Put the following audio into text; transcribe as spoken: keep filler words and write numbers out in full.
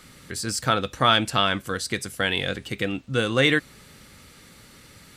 This is kind of the prime time for schizophrenia to kick in. The later